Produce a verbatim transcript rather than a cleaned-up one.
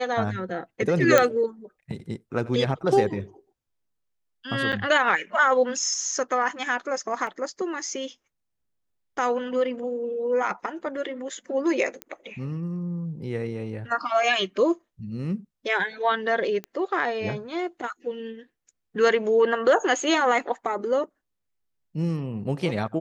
tahu Nah, tahu tahu. itu Itu kan juga juga lagu i- i- lagunya Heartless ya itu itu. ya? Hmm, Masuk. enggak enggak itu album setelahnya Heartless. Kalau Heartless tuh masih tahun dua ribu delapan atau dua ribu sepuluh ya lupa deh. Hmm, iya iya iya. Nah kalau yang itu, Hmm, yang I Wonder itu ya. kayaknya tahun dua ribu enam belas nggak sih yang Life of Pablo? Hmm, mungkin ya. Aku